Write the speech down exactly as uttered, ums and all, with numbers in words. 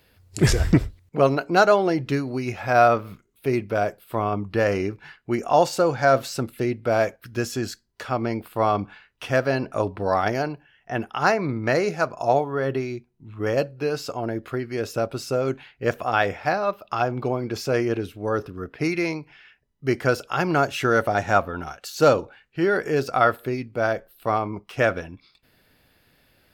Exactly. Well, n- not only do we have feedback from Dave, we also have some feedback. This is coming from Kevin O'Brien, and I may have already read this on a previous episode. If I have, I'm going to say it is worth repeating because I'm not sure if I have or not. So here is our feedback from Kevin.